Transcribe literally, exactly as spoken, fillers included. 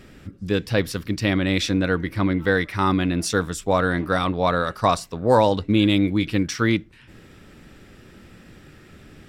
the types of contamination that are becoming very common in surface water and groundwater across the world, meaning we can treat